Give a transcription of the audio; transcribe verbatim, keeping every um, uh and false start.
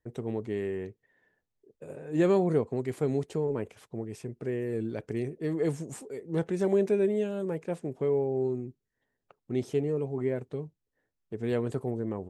Siento como que eh, ya me aburrió, como que fue mucho Minecraft, como que siempre la experiencia, eh, eh, fu- fu- eh, una experiencia muy entretenida, Minecraft, un juego, un, un ingenio, lo jugué harto, eh, pero ya momentos como que me aburrió.